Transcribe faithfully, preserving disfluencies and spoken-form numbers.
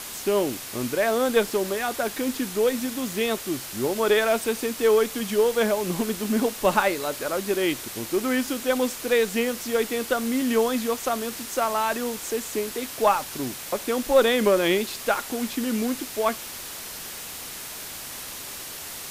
São André Anderson, meio atacante, dois e duzentos. João Moreira, sessenta e oito de over, é o nome do meu pai, lateral direito. Com tudo isso, temos trezentos e oitenta milhões de orçamento de salário, sessenta e quatro. Só que tem um porém, mano, a gente tá com um time muito forte.